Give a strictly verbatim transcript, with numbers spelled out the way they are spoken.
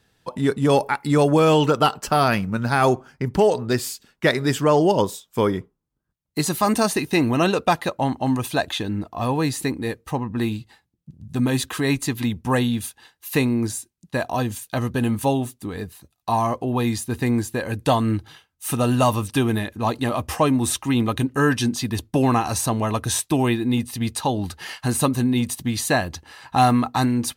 your, your your world at that time and how important this getting this role was for you? It's a fantastic thing. When I look back at, on, on reflection, I always think that probably the most creatively brave things that I've ever been involved with are always the things that are done for the love of doing it, like, you know, a primal scream, like an urgency that's born out of somewhere, like a story that needs to be told and something that needs to be said. Um, and